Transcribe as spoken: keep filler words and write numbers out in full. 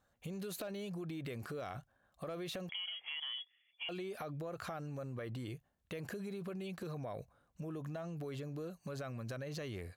हिंदुस्तानी गुदि देंखोआ रविशंकर, अली आकबर खान मोन बायदि देंखोगिरिफोरनि गोहोमाव मुलुगनां बयजोंबो मोजां मोनजानाय जायो।